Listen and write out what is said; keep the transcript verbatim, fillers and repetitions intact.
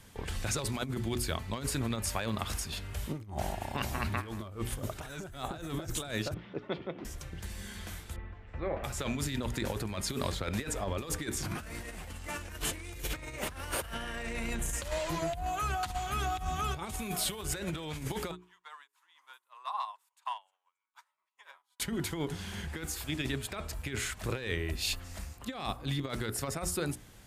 Das ist aus meinem Geburtsjahr, neunzehnhundertzweiundachtzig. Oh, junger Hüpfer. Alles klar, also bis gleich. So, ach, da muss ich noch die Automation ausschalten. Jetzt aber, los geht's. Passend zur Sendung Booker Newberry drei mit Love Town. Tutu, Götz Friedrich im Stadtgespräch. Ja, lieber Götz, was hast du in